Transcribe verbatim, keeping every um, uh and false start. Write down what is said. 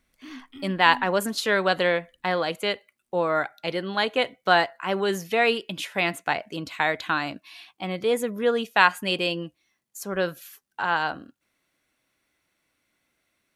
in that I wasn't sure whether I liked it or I didn't like it, but I was very entranced by it the entire time. And it is a really fascinating sort of um,